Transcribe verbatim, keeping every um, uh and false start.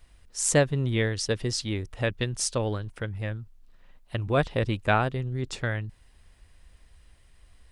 Seven years of his youth had been stolen from him, and what had he got in return?